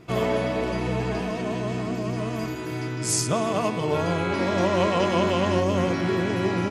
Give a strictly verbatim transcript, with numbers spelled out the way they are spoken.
Za mladu